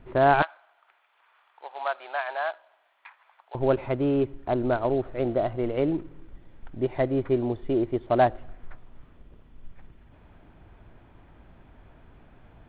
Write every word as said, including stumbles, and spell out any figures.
ساعة، وهما بمعنى، وهو الحديث المعروف عند أهل العلم بحديث المسيء في صلاته.